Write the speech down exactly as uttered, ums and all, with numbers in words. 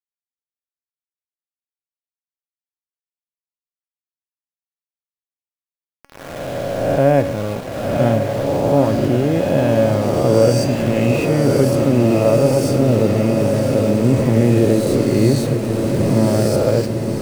É, cara. É. Bom, aqui, é, agora recentemente foi disponibilizada a vacina da dengue, né, cara? Eu não me informei direito sobre isso, mas parece